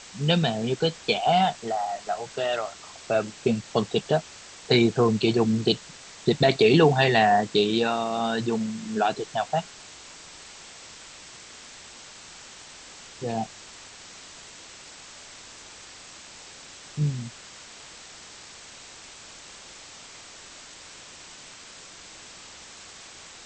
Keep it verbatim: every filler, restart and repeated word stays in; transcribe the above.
Nếu mà như cái chả là là ok rồi. Và phần phần thịt á thì thường chị dùng thịt thịt ba chỉ luôn hay là chị ờ, dùng loại thịt nào khác? Dạ. Ừ.